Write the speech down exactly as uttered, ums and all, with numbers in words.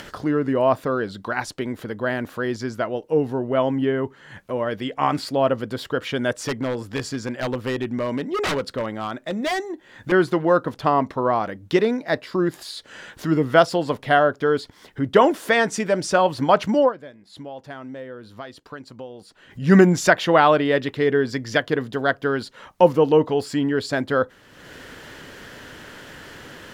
Clear the author is grasping for the grand phrases that will overwhelm you, or the onslaught of a description that signals this is an elevated moment. You know what's going on. And then there's the work of Tom Perrotta, getting at truths through the vessels of characters who don't fancy themselves much more than small-town mayors, vice principals, human sexuality educators, executive directors of the local senior center.